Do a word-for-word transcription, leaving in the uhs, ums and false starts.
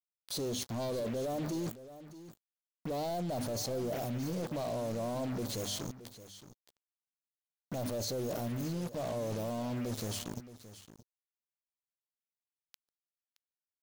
چشمها را ببندید و نفسهای عمیق و آرام بکشید. نفسهای عمیق و آرام بکشید.